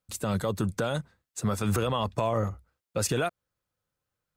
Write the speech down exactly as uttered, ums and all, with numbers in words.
qui était encore tout le temps, ça m'a fait vraiment peur. Parce que là,